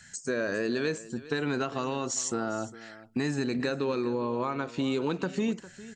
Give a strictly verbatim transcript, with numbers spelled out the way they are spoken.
بس لبست الترم ده خلاص، آه، نزل الجدول و- وانا فيه وانت فيه.